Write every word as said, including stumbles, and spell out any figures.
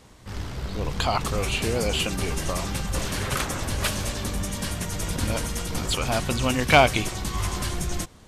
A little cockroach here, that shouldn't be a problem. Yep, that's what happens when you're cocky.